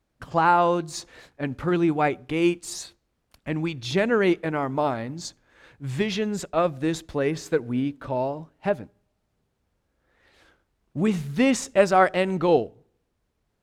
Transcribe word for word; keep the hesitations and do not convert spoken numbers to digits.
clouds and pearly white gates, and we generate in our minds visions of this place that we call heaven. With this as our end goal,